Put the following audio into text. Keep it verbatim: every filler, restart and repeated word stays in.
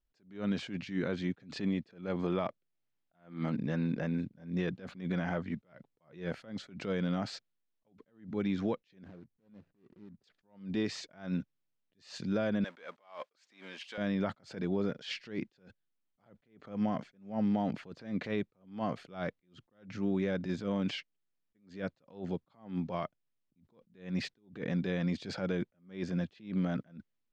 to be honest with you, as you continue to level up. Um, and, and, and, and yeah, definitely going to have you back. But yeah, thanks for joining us. Hope everybody's watching has benefited from this and just learning a bit about Stephen's journey. Like I said, it wasn't straight to five K per month in one month or ten K per month. Like, it was gradual. He had his own things he had to overcome, but he got there and he's still getting there, and he's just had an amazing achievement. And